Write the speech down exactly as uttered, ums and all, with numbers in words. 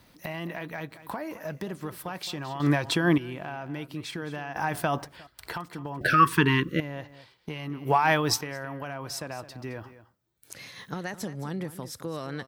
and a, a, quite a bit of reflection along that journey, uh, making sure that I felt comfortable and confident in, in why I was there and what I was set out to do. Oh, that's a wonderful school. And